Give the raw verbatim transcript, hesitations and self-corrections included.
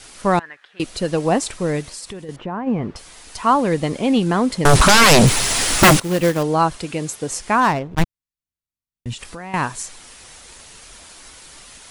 For on a cape to the westward stood a giant, taller than any mountain pine, who glittered aloft against the sky like polished brass.